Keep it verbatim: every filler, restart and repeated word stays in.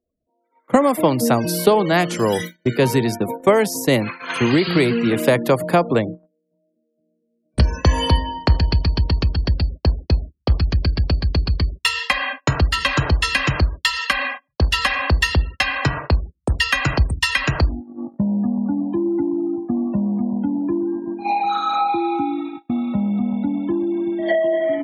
Chromophone sounds so natural because it is the first synth to recreate the effect of coupling.